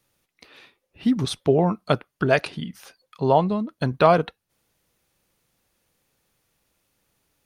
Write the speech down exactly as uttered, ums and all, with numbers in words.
He was born at Blackheath, London and died at